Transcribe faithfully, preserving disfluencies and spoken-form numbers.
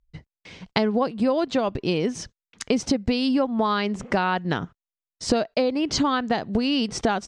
And what your job is, is to be your mind's gardener. So anytime that weed starts